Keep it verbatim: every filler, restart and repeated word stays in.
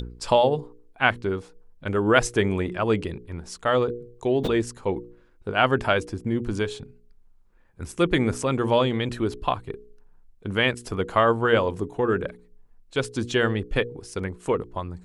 tall, active, and arrestingly elegant in a scarlet, gold-laced coat that advertised his new position, and slipping the slender volume into his pocket, advanced to the carved rail of the quarterdeck, just as Jeremy Pitt was setting foot upon the